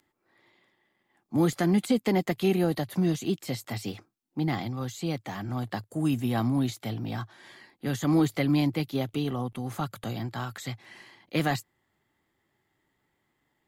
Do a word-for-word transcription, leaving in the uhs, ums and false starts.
Muista nyt sitten, että kirjoitat myös itsestäsi. Minä en voi sietää noita kuivia muistelmia, joissa muistelmien tekijä piiloutuu faktojen taakse. Eväst